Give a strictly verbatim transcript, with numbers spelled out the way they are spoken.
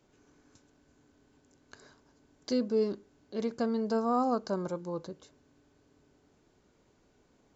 ты бы рекомендовала там работать